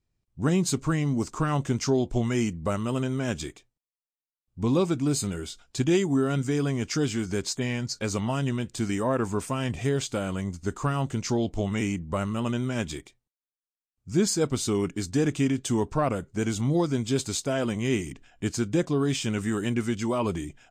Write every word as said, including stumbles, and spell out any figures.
Reign Supreme with Crown Control Pomade by Melanin Magic. Beloved listeners, today we're unveiling a treasure that stands as a monument to the art of refined hairstyling, the Crown Control Pomade by Melanin Magic. This episode is dedicated to a product that is more than just a styling aid. It's a declaration of your individuality,